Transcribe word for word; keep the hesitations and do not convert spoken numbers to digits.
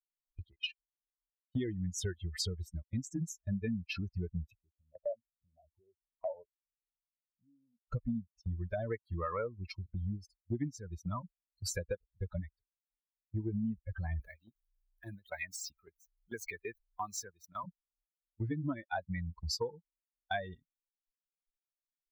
application. Here you insert your ServiceNow instance and then you choose the authentication method. In my case, Power. You copy the redirect U R L which will be used within ServiceNow to set up the connector. You will need a client I D and the client's secret. Let's get it on ServiceNow. Within my admin console, I